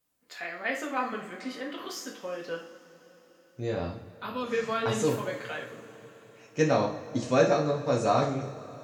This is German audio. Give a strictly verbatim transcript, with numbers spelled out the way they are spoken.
Teilweise war man wirklich entrüstet heute. Ja. Aber wir wollen Ach ja nicht so. vorweggreifen. Genau. Ich wollte auch noch mal sagen